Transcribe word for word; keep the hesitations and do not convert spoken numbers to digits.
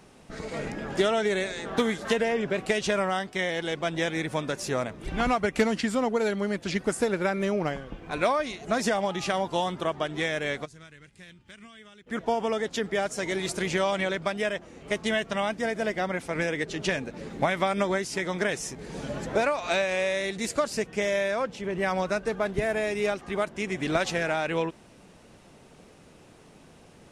Ti volevo dire, tu chiedevi perché c'erano anche le bandiere di Rifondazione. No, no, perché non ci sono quelle del Movimento cinque Stelle tranne una. Allora, noi, noi siamo diciamo contro a bandiere, cose varie, perché per noi vale più il popolo che c'è in piazza che gli striscioni o le bandiere che ti mettono avanti alle telecamere e far vedere che c'è gente, come fanno questi ai congressi. Però eh, il discorso è che oggi vediamo tante bandiere di altri partiti, di là c'era Rivoluzione.